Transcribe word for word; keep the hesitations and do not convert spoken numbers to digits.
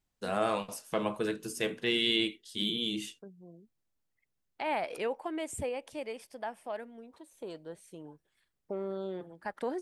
Não, se foi uma coisa que tu sempre quis. Uhum. É, eu comecei a querer estudar fora muito cedo, assim. Com quatorze